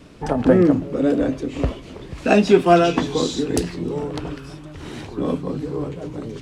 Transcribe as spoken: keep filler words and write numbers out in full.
Sometimes. Thank you, Father, because you raise you.